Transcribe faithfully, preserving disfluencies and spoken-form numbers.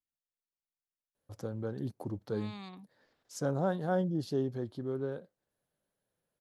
Ben ilk gruptayım. Hımm. Sen hangi hangi şeyi peki böyle